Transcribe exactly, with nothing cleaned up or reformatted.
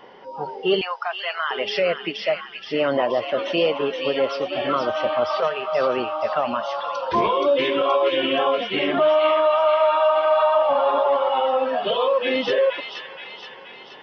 ili u kakve male šerpiće i onda da to cijedi, bude super, malo se posoli, evo vidite kao mačka.